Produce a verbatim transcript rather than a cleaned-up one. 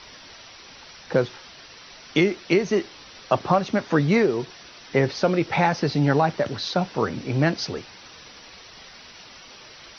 Because is it a punishment for you if somebody passes in your life that was suffering immensely?